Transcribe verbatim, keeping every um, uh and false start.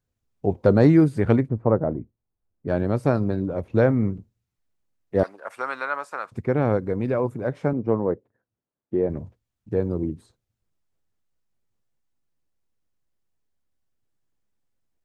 وبتميز يخليك تتفرج عليه. يعني مثلا من الافلام، يعني الافلام اللي انا مثلا افتكرها جميله قوي في الاكشن، جون ويك، كيانو كيانو ريفز.